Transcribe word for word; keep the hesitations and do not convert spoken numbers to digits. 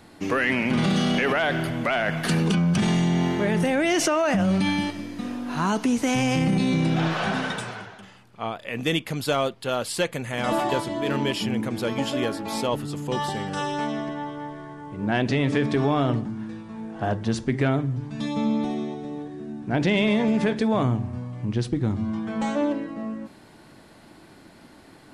Bring Iraq back. Where there is oil, I'll be there. Uh, and then he comes out uh, second half, he does an intermission and comes out usually as himself as a folk singer. In nineteen fifty-one, I'd just begun. nineteen fifty-one, just begun.